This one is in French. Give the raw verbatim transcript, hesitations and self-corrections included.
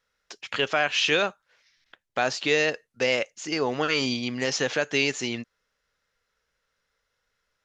je préfère chat parce que, ben, tu sais, au moins, il me laissait flatter, tu sais, il me